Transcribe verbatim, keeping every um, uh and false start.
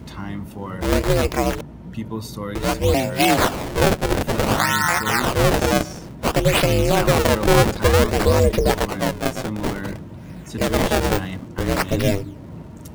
time for people's stories to be heard. I feel like my story for a long time before in similar situations I am in.